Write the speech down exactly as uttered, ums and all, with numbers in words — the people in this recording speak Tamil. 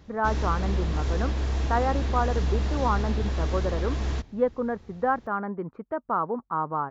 ராஜ் ஆனந்தின் மகனும், தயாரிப்பாளர் பிட்டு ஆனந்தின் சகோதரரும், இயக்குனர் சித்தார்த் ஆனந்தின் சித்தப்பாவும் ஆவார்.